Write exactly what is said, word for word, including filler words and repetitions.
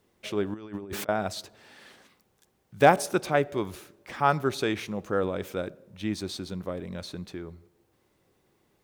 actually really, really fast. That's the type of conversational prayer life that Jesus is inviting us into.